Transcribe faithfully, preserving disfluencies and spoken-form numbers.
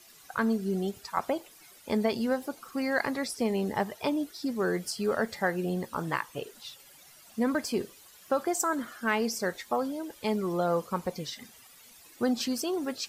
on a unique topic and that you have a clear understanding of any keywords you are targeting on that page. Number two, focus on high search volume and low competition. When choosing which